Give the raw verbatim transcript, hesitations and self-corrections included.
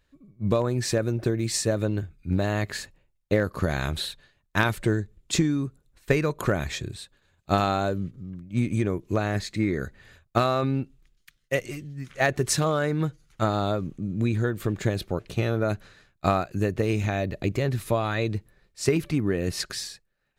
Boeing seven thirty-seven MAX aircrafts after two fatal crashes, uh, you, you know, last year. Um, at the time, uh, we heard from Transport Canada uh, that they had identified safety risks